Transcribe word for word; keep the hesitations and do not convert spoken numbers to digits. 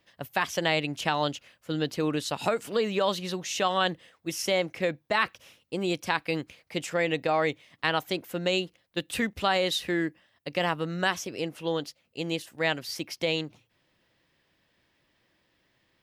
a fascinating challenge for the Matildas. So hopefully the Aussies will shine with Sam Kerr back in the attack and Katrina Gorry. And I think for me, the two players who are going to have a massive influence in this round of sixteen